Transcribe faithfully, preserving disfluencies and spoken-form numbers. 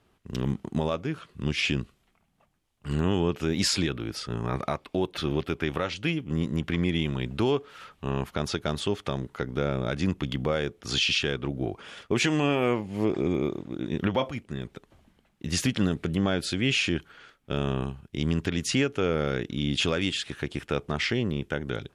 молодых мужчин, ну, вот, исследуется от, от вот этой вражды непримиримой до, в конце концов, там, когда один погибает, защищая другого. В общем, любопытно это. И действительно поднимаются вещи и менталитета, и человеческих каких-то отношений и так далее.